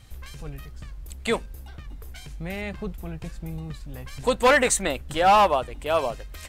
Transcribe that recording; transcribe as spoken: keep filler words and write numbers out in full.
Politics. क्यों? मैं खुद पॉलिटिक्स में हूँ लाइफ। खुद पॉलिटिक्स में? क्या बात है, क्या बात है।